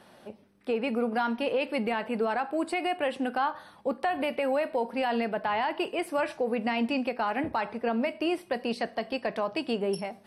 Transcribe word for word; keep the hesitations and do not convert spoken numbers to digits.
केवी गुरुग्राम के एक विद्यार्थी द्वारा पूछे गए प्रश्न का उत्तर देते हुए पोखरियाल ने बताया कि इस वर्ष कोविड उन्नीस के कारण पाठ्यक्रम में तीस प्रतिशत तक की कटौती की गई है।